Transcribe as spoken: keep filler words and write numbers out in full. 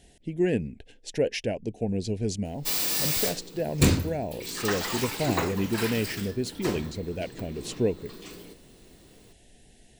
He grinned, stretched out the corners of his mouth, and pressed down his brows so as to defy any divination of his feelings under that kind of stroking.